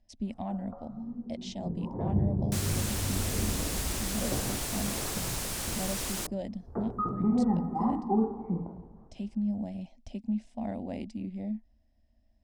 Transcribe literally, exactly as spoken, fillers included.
To be honorable, it shall be honorable for the future. Let us be good, not brute, but good. Take me away, take me far away, do you hear?